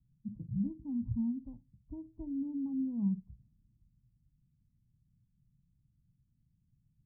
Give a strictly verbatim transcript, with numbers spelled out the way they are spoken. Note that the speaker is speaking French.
deux cent trente Castelnau-Magnoac